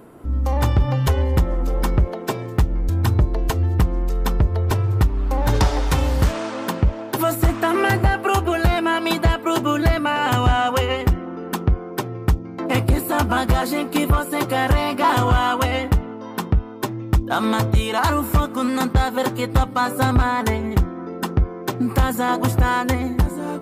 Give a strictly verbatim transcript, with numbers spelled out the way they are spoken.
Você tá me dá problema, me dá problema, uauê. É que essa bagagem que você carrega, uauê. Tá-me a tirar o foco, não tá a ver que tá passa mal, né? Tás a gostar, né?